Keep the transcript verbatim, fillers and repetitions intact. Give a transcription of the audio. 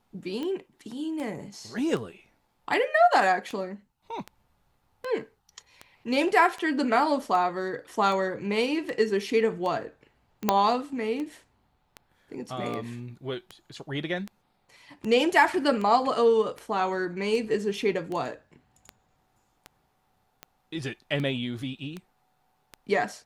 Ven- Venus. Really? I didn't know that, actually. Hmm. Hmm. Named after the mallow flower, flower, mauve is a shade of what? Mauve? Mauve? I think it's mauve. Um, what, so read again? Named after the mallow flower, mauve is a shade of what? Is it M A U V E? Yes.